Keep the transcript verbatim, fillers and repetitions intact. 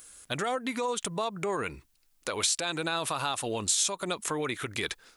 And round he goes to Bob Doran, that was standing out for half a one, sucking up for what he could get,